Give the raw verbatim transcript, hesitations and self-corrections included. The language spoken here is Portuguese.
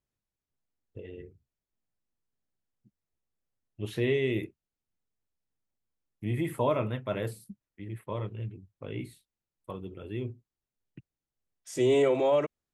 É, você vive fora, né? Parece. Vive fora, né? Do país, fora do Brasil. Sim, eu moro.